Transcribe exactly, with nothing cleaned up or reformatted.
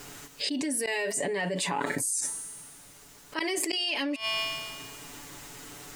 He deserves another chance. Honestly, I'm